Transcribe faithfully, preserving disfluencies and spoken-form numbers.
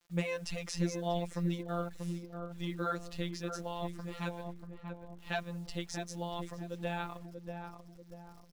Man takes his law from the earth, the earth takes its law from heaven, heaven takes its law from the Tao.